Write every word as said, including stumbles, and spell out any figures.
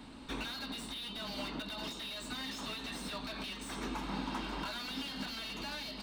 Надо быстрее домой, потому что я знаю, что это все капец. Она моментом налетает,